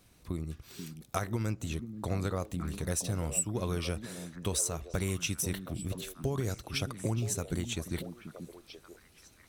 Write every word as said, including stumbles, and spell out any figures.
argumenty, že konzervatívnych kresťanov sú, ale že to sa prieči cirkvi. Veď v poriadku, však oni sa priečia cirkvi.